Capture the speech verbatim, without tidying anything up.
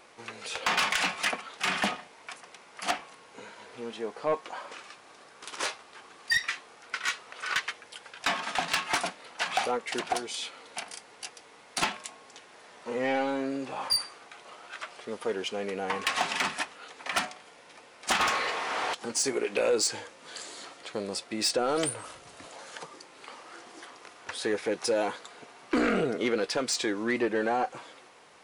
Und here's your cup. Shock troopers. And King of Fighters ninety-nine. Let's see what it does. Turn this beast on. See if it uh, even attempts to read it or not.